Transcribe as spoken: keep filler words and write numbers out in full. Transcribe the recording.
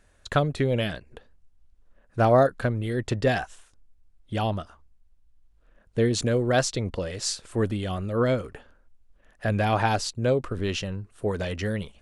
has come to an end. Thou art come near to death, Yama. There is no resting place for thee on the road, and thou hast no provision for thy journey.